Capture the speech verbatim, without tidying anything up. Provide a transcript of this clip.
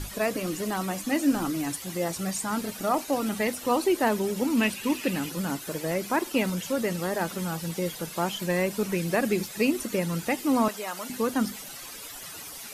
Raidījuma zināmais nezināmajā studijā mēs Sandra Kropa un pēc klausītāju lūgumu mēs turpinām runāt par vēja parkiem, un šodien vairāk runāsim tieši par pašu vēja turbīnu darbības principiem un tehnoloģijām, un, protams,